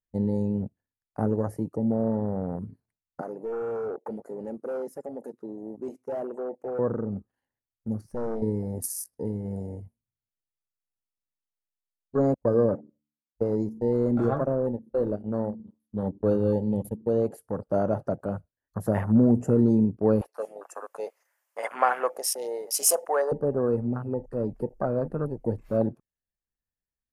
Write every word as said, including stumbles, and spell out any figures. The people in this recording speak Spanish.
tienen algo así como, algo, como que una empresa, como que tú viste algo por, no sé, es, eh, en Ecuador, que dice envío Ajá. para Venezuela, no, no puede, no se puede exportar hasta acá. O sea, es mucho el impuesto, mucho lo que, es más lo que se, sí se puede, pero es más lo que hay que pagar que lo que cuesta el